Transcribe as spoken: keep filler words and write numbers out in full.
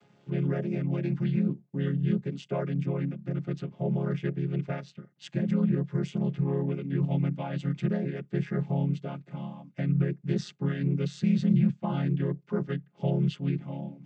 When ready and waiting for you, where you can start enjoying the benefits of homeownership even faster. Schedule your personal tour with a new home advisor today at Fisher Homes dot com and make this spring the season you find your perfect home sweet home.